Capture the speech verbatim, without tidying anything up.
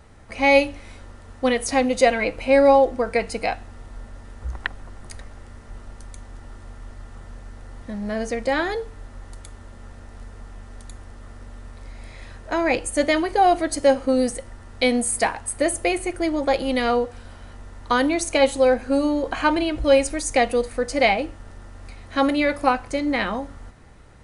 Okay, when it's time to generate payroll, we're good to go. And those are done. All right, so then we go over to the who's in stats. This basically will let you know on your scheduler who, how many employees were scheduled for today, how many are clocked in now,